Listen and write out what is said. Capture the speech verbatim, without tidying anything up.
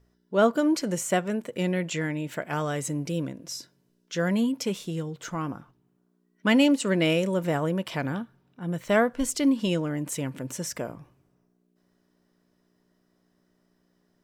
Welcome to the seventh inner journey for allies and demons, Journey to Heal Trauma. My name's Renee LaValle McKenna. I'm a therapist and healer in San Francisco.